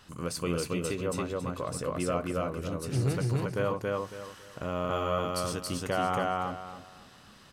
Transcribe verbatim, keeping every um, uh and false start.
ve svojí vesnici, že máš jako asi obývá, bývá, tak pochopil. Co se týká